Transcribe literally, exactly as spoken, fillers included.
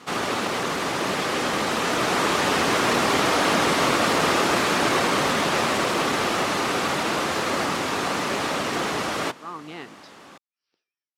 Wrong end.